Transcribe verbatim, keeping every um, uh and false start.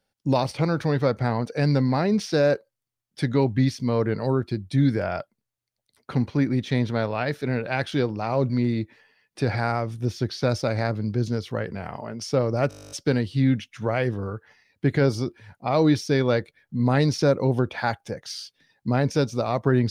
lost one hundred twenty-five pounds, and the mindset to go beast mode in order to do that completely changed my life. And it actually allowed me to have the success I have in business right now. And so that's been a huge driver, because I always say, like, mindset over tactics. Mindset's the operating